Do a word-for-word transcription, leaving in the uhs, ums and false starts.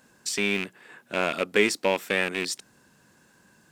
seen uh, a baseball fan who's